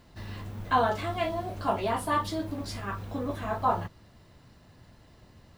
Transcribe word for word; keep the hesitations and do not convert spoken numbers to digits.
เอ่อถ้างั้นขออนุญาตทราบชื่อคุณลูกค้าคุณลูกค้าก่อนนะ